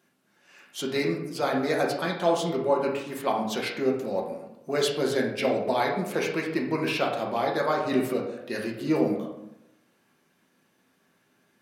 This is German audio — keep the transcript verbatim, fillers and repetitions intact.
Zudem seien mehr als tausend Gebäude durch die Flammen zerstört worden. U S-Präsident Joe Biden verspricht dem Bundesstaat Hawaii derweil Hilfe der Regierung.